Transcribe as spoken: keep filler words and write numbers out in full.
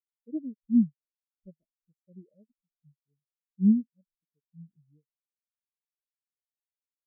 What do we do to study all the questions here? New obstacles in the year.